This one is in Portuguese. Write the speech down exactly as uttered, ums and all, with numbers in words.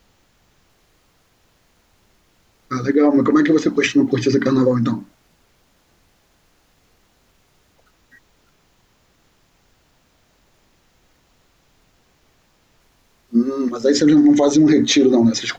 Ah, legal, mas como é que você costuma curtir esse carnaval então? Hum, mas aí vocês não fazem um retiro, não, né? Vocês